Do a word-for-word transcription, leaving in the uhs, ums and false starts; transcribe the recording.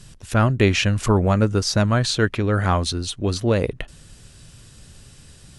The foundation for one of the semicircular houses was laid.